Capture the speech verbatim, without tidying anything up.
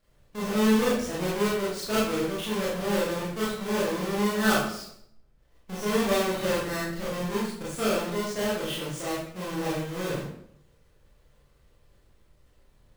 His immediate discovery that she had married and put her in the house. His involuntary act had induced the son to establish himself in another room.